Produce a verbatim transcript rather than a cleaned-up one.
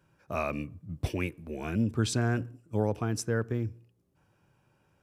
um, zero point one percent oral appliance therapy.